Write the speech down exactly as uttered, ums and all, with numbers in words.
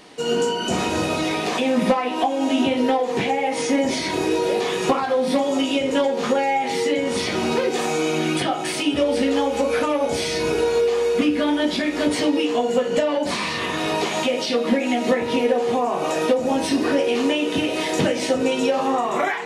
Invite only and no passes. Bottles only and no glasses. Tuxedos and overcoats. We gonna drink until we overdose. Get your green and break it apart. The ones who couldn't make it, place them in your heart.